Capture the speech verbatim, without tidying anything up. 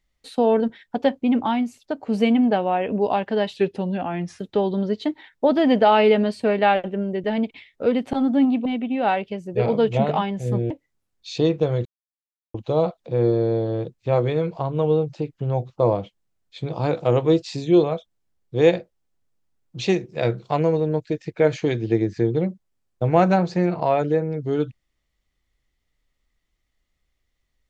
Sordum. Hatta benim aynı sınıfta kuzenim de var. Bu arkadaşları tanıyor aynı sınıfta olduğumuz için. O da dedi aileme söylerdim dedi. Hani öyle tanıdığın gibi ne biliyor herkes dedi. O Ya da çünkü ben aynı e, sınıfta. şey demek burada e, ya benim anlamadığım tek bir nokta var. Şimdi hayır, arabayı çiziyorlar ve bir şey yani anlamadığım noktayı tekrar şöyle dile getirebilirim. Ya madem senin ailenin böyle